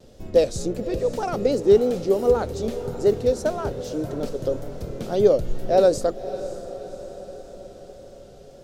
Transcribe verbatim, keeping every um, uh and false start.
Tercinho que pediu parabéns dele em idioma latim, dizendo que isso é latim que nós cantamos. Aí, ó, ela está